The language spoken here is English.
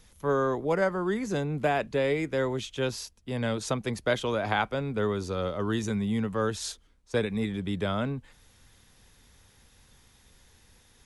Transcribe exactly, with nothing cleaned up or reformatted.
for whatever reason, that day there was just, you know, something special that happened. There was a, a reason the universe said it needed to be done.